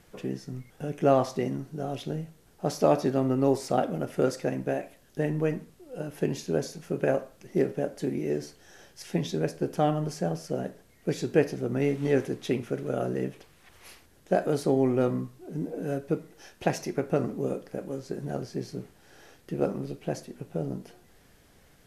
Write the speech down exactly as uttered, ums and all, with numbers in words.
and uh, glassed in largely. I started on the north site when I first came back, then went uh, finished the rest of, for about here about two years. Finished the rest of the time on the south site, which was better for me, nearer to Chingford where I lived. That was all um, uh, p- plastic propellant work. That was analysis of development of plastic propellant.